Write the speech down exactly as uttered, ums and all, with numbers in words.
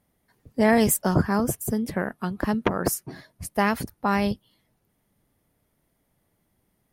There is a health center on campus, staffed by